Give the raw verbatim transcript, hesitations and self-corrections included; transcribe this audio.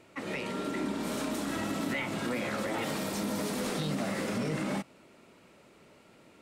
That rare rabbit. He learned his